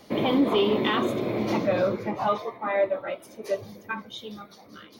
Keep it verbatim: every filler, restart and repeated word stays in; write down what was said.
Kenzie asked Echo to help acquire the rights to the Takashima coal mine.